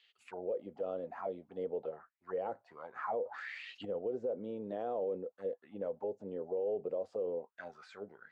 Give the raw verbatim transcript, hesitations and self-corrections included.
for what you've done and how you've been able to react to it. How, you know, what does that mean now? And, uh, you know, both in your role, but also as a surgery?